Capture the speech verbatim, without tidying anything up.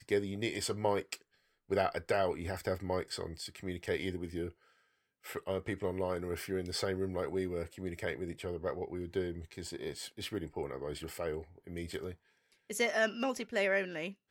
together. You need, it's a mic, without a doubt. You have to have mics on to communicate either with your uh, people online, or if you're in the same room like we were, communicating with each other about what we were doing, because it's it's really important. Otherwise, you'll fail immediately. Is it um, multiplayer only?